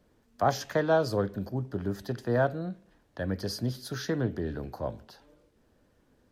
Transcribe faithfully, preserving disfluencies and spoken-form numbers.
Waschkeller sollten gut belüftet werden, damit es nicht zu Schimmelbildung kommt.